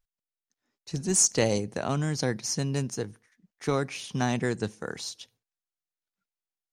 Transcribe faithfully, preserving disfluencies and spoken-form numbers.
To this day, the owners are descendants of George Schneider the First.